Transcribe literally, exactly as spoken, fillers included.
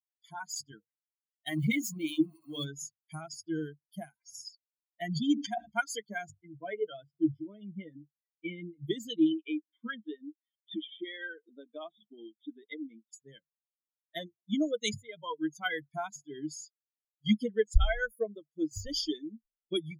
pastor, and his name was Pastor Cass. And he, Pastor Cass, invited us to join him in visiting a prison to share the gospel to the inmates there. And you know what they say about retired pastors? You can retire from the position, but you